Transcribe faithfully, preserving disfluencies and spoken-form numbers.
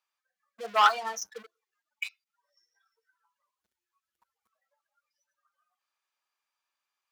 The boy asked.